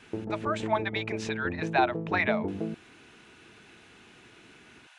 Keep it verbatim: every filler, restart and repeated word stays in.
The first one to be considered is that of Plato.